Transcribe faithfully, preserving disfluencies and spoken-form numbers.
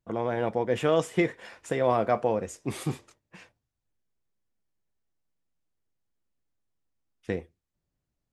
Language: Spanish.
por lo menos, porque yo sí seguimos acá pobres. Sí.